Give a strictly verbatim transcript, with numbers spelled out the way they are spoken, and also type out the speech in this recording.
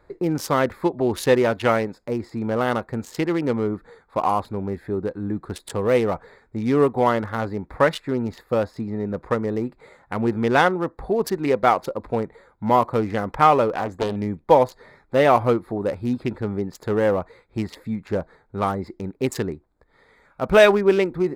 Inside Football, Serie A giants A C Milan are considering a move for Arsenal midfielder Lucas Torreira. The Uruguayan has impressed during his first season in the Premier League, and with Milan reportedly about to appoint Marco Giampaolo as their new boss, they are hopeful that he can convince Torreira his future lies in Italy. A player we were linked with